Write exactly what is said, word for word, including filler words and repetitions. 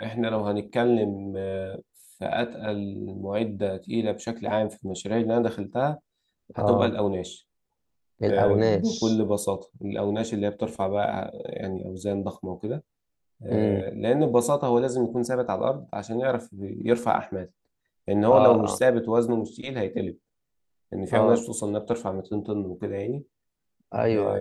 احنا لو هنتكلم آه، في اتقل معدة تقيلة بشكل عام في المشاريع اللي انا دخلتها، هتبقى اه، الاوناش. آه، الاوناش. بكل بساطة الاوناش اللي هي بترفع بقى يعني اوزان ضخمة وكده. امم. آه، لان ببساطة هو لازم يكون ثابت على الارض عشان يعرف يرفع احمال. لان هو اه، لو مش اه، ثابت وزنه مش تقيل هيتقلب. لان في اوناش اه، توصل انها بترفع مئتين طن وكده يعني. ايوه، ايوه.